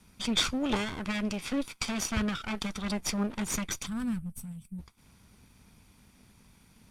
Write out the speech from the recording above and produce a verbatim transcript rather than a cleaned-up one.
In der Schule werden die Fünftklässler nach alter Tradition als Sextaner bezeichnet.